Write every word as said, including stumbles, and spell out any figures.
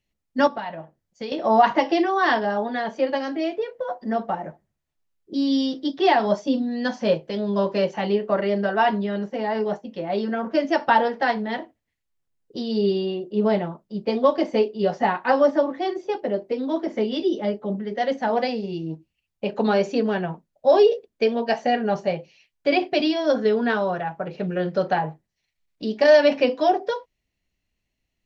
no paro, ¿sí? O hasta que no haga una cierta cantidad de tiempo, no paro. ¿Y, y qué hago? Si, no sé, tengo que salir corriendo al baño, no sé, algo así que hay una urgencia, paro el timer y, y bueno, y tengo que seguir, o sea, hago esa urgencia, pero tengo que seguir y al completar esa hora y es como decir, bueno, hoy tengo que hacer, no sé, tres periodos de una hora, por ejemplo, en total. Y cada vez que corto,